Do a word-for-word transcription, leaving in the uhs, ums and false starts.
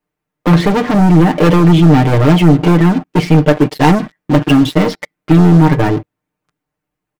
La seva família era originària de la Jonquera i simpatitzant de Francesc Pi i Margall.